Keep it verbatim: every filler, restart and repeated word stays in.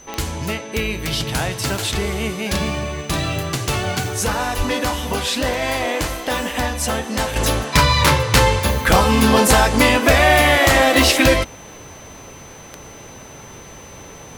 ne Ewigkeit noch stehen. Sag mir doch, wo schläft dein Herz heute Nacht? Komm und sag mir, wer dich glücklich